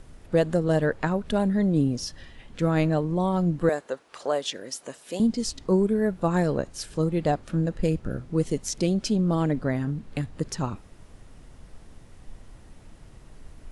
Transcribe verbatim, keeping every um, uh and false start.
read the letter out on her knees, drawing a long breath of pleasure as the faintest odor of violets floated up from the paper with its dainty monogram at the top.